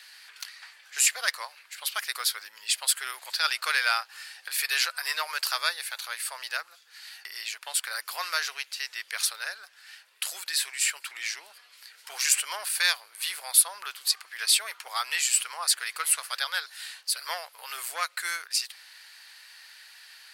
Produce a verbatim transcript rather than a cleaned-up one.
Je ne suis pas d'accord. Je ne pense pas que l'école soit démunie. Je pense qu'au contraire, l'école, elle, a, elle fait déjà un énorme travail, elle fait un travail formidable. Et je pense que la grande majorité des personnels trouvent des solutions tous les jours pour justement faire vivre ensemble toutes ces populations et pour amener justement à ce que l'école soit fraternelle. Seulement, on ne voit que les citoyens.